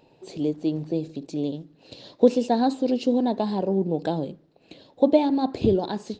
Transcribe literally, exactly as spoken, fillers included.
tsheletseng tse fetileng. Ho hlisa ha Sorutsho hona ka hare ho noka ho beha maphelo a